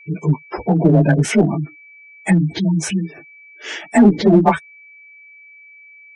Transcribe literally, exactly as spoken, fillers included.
upp och gå därifrån. Äntligen fri. Äntligen vacker.